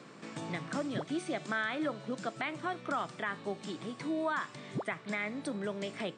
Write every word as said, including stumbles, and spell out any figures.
นำข้าวเหนียวที่เสียบไม้ลงคลุกกับแป้งทอดกรอบตราโกกิให้ทั่วจากนั้นจุ่มลงในไข่